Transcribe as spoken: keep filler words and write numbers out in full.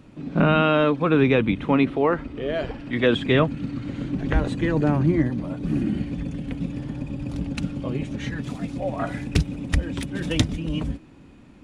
Uh, what do they got to be? twenty-four? Yeah. You got a scale? I got a scale down here, but oh, he's for sure twenty-four. There's there's eighteen.